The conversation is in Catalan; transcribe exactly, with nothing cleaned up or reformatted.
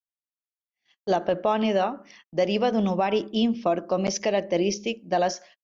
La pepònide deriva d'un ovari ínfer com és característic de les